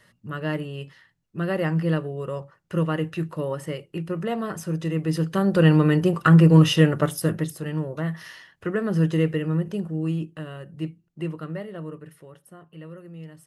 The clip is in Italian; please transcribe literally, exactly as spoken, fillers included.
magari, magari anche lavoro, provare più cose. Il problema sorgerebbe soltanto nel momento in cui, anche conoscere una perso- persone nuove, eh. Il problema sorgerebbe nel momento in cui eh, de- devo cambiare lavoro per forza, il lavoro che mi viene